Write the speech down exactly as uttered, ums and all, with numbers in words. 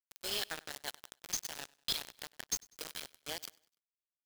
عمل آن سرم کردن است یا هدایت